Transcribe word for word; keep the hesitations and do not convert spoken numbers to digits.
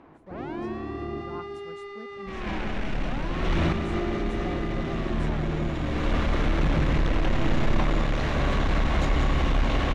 Rocks were split and